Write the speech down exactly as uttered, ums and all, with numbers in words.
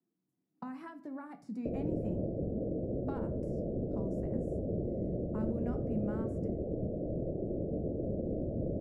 I have the right to do anything, but, Paul says, I will not be mastered.